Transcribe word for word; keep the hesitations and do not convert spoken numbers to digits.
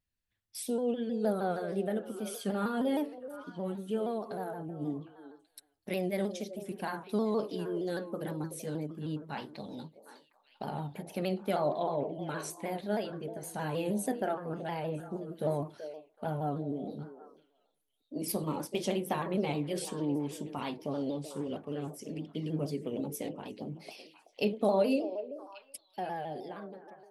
Sul eh, livello professionale voglio ehm, prendere un certificato in programmazione di Python. Uh, praticamente ho, ho un master in data science, però vorrei appunto ehm, insomma, specializzarmi meglio su, su Python, sulla programmazione, il linguaggio di programmazione Python. E poi eh, l'anno